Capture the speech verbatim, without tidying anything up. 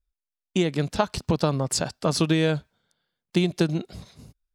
egen takt på ett annat sätt. Alltså det, det är inte